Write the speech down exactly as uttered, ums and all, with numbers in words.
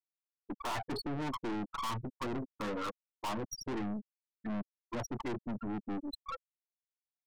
The practices include contemplative prayer, quiet sitting, and recitation of the Jesus Prayer.